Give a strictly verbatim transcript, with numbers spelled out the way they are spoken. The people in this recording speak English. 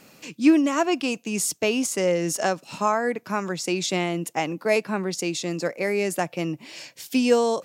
You navigate these spaces of hard conversations and gray conversations or areas that can feel